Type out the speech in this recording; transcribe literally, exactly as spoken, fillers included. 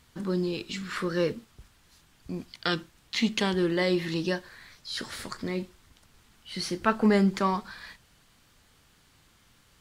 Abonnez, je vous ferai un putain de live les gars sur Fortnite. Je sais pas combien de temps.